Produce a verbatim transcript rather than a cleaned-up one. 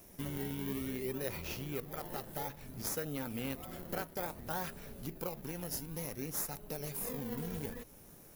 de energia, para tratar de saneamento, para tratar de problemas inerentes à telefonia.